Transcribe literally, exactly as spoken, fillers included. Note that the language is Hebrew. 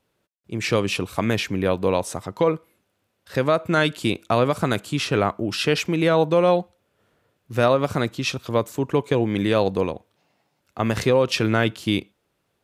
עם שווי של חמישה מיליארד דולר סך הכל. חברת נייקי, הרווח הנקי שלה הוא שישה מיליארד דולר, והרווח הנקי של חברת פוטלוקר הוא מיליארד דולר. המחירות של נייקי